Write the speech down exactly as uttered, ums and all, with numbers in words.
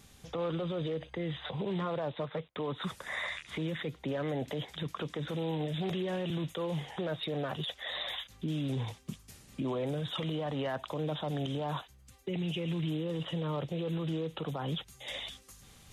Todos los oyentes, un abrazo afectuoso. Sí, efectivamente, yo creo que es un, es un día de luto nacional y, y bueno, solidaridad con la familia de Miguel Uribe, del senador Miguel Uribe Turbay.